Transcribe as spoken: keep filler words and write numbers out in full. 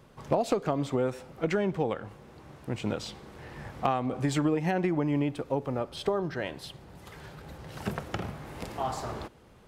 It also comes with a drain puller. I mentioned this. Um, these are really handy when you need to open up storm drains. Awesome.